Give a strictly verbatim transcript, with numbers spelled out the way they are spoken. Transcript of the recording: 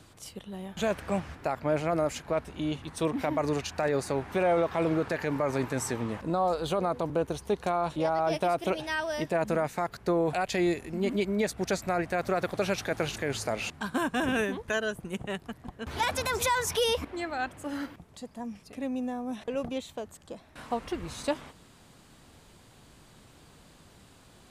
Ćwirleja. Rzadko. Tak, moja żona na przykład i, i córka bardzo dużo czytają, są wspierają lokalną bibliotekę bardzo intensywnie. No, żona to beletrystyka, ja literatura, literatura faktu, raczej nie, nie, nie współczesna literatura, tylko troszeczkę, troszeczkę już starsza. Teraz nie. Ja czytam książki! Nie bardzo. Czytam kryminały. Lubię szwedzkie. Oczywiście.